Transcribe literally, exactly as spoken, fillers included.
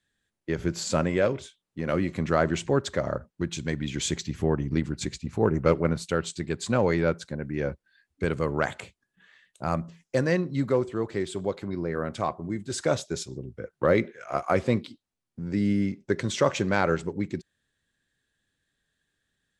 If it's sunny out, you know, you can drive your sports car, which is maybe your sixty forty, levered sixty forty. But when it starts to get snowy, that's going to be a bit of a wreck. Um, and then you go through, okay, so what can we layer on top? And we've discussed this a little bit, right? I, I think the, the construction matters, but we could